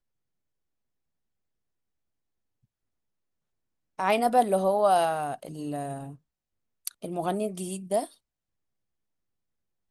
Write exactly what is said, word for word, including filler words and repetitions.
عنبة اللي هو ال- المغني الجديد ده.